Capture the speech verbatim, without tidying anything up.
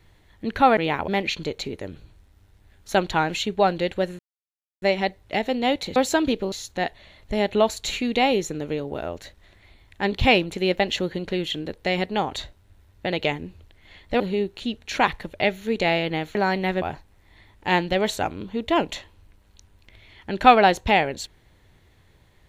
and Korriah mentioned it to them. Sometimes she wondered whether they had ever noticed, or some people, that they had lost two days in the real world, and came to the eventual conclusion that they had not. Then again, there were who keep track of every day and every line never were, and there were some who don't. And Korrah's parents